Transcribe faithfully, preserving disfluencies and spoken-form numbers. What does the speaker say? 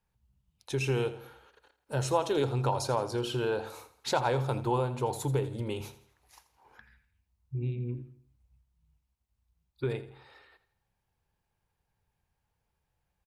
就是，呃，说到这个就很搞笑，就是上海有很多的那种苏北移民，嗯，对，